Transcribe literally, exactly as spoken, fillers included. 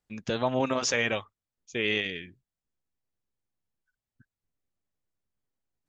Entonces vamos uno cero. Sí,